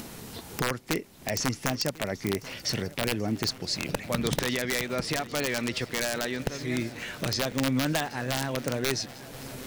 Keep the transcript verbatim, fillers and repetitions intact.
porte a esa instancia para que se repare lo antes posible. Cuando usted ya había ido a Ciapa, le habían dicho que era del ayuntamiento. Sí, o sea, como me manda Alá otra vez